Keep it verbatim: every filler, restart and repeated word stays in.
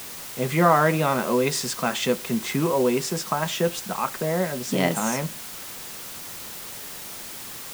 If you're already on an Oasis class ship, can two Oasis class ships dock there at the same yes. time?